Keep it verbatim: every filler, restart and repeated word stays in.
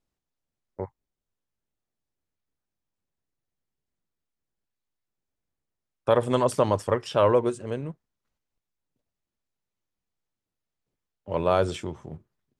اه. تعرف ان انا اصلا ما اتفرجتش على ولا جزء منه؟ والله عايز اشوفه.